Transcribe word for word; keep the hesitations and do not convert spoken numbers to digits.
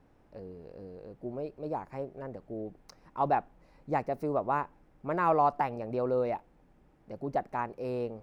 เออเออเออกูไม่ไม่อยากให้นั่นเดี๋ยวกูเอาแบบอยากจะฟีลแบบว่ามะนาวรอแต่งอย่างเดียวเลยอ่ะเดี๋ยวกูจัดการเอง